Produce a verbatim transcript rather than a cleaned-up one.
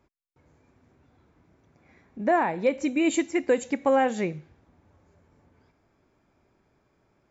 да я тебе еще цветочки положи